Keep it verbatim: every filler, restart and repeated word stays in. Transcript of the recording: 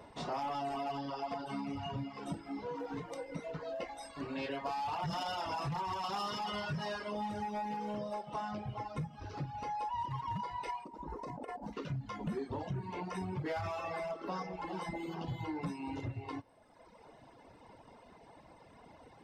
निर्वाण रूपं विभुं व्यापकं